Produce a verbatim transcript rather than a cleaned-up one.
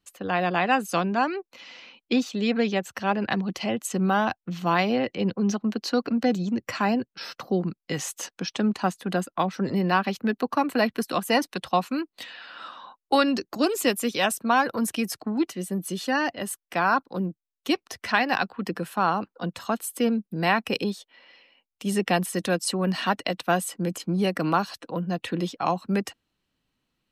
Leider, leider, sondern ich lebe jetzt gerade in einem Hotelzimmer, weil in unserem Bezirk in Berlin kein Strom ist. Bestimmt hast du das auch schon in den Nachrichten mitbekommen. Vielleicht bist du auch selbst betroffen. Und grundsätzlich erstmal, uns geht's gut. Wir sind sicher, es gab und gibt keine akute Gefahr. Und trotzdem merke ich, diese ganze Situation hat etwas mit mir gemacht und natürlich auch mit